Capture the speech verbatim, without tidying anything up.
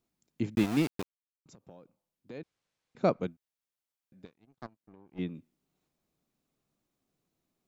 if they need support, then pick up a the income flow in.